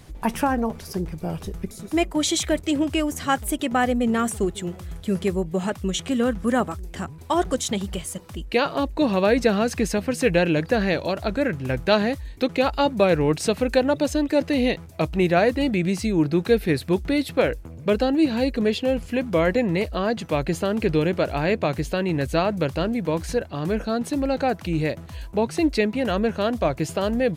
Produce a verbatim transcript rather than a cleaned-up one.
I try not to think about it because... मैं कोशिश करती हूँ कि उस हादसे के बारे में ना सोचूं, क्योंकि वो बहुत मुश्किल और बुरा वक्त था और कुछ नहीं कह सकती। क्या आपको हवाई जहाज के सफर से डर लगता है, और अगर लगता है तो क्या आप बाय रोड सफर करना पसंद करते हैं? अपनी राय दें बीबीसी उर्दू के फेसबुक पेज पर। बरतानवी हाई कमिश्नर फिलिप बार्टन ने आज पाकिस्तान के दौरे पर आए पाकिस्तानी नजाद बरतानवी बॉक्सर आमिर खान से मुलाकात की है। बॉक्सिंग चैंपियन आमिर खान पाकिस्तान में